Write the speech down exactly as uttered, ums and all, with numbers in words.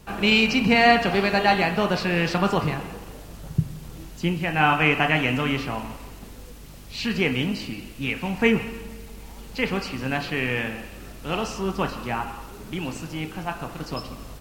你今天准备为大家演奏的是什么作品？今天呢，为大家演奏一首世界名曲《野蜂飞舞》。这首曲子呢是俄罗斯作曲家里姆斯基科萨科夫的作品。